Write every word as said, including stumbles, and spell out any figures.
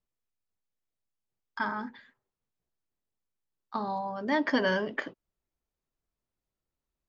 啊，哦，那可能可